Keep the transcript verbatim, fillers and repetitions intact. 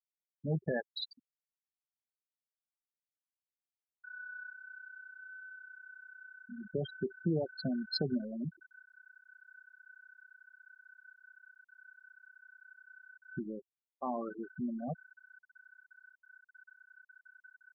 No text. Just the P X M signaling. See the power is coming up.